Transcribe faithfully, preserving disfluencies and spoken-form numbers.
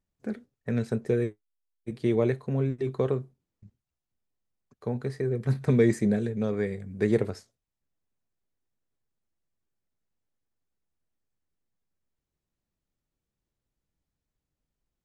Claro, en el sentido de de que igual es como un licor, ¿cómo que se dice? De plantas medicinales, no de, de hierbas.